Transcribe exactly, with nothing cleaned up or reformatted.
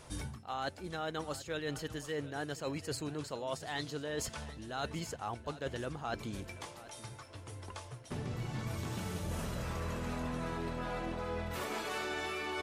At ina ng Australian citizen na nasawi sa sunog sa Los Angeles, labis ang pagdadalamhati.